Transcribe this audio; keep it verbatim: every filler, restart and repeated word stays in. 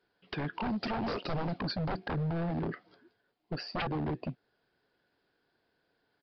Te controlla tra le cosiddette major, ossia delle t.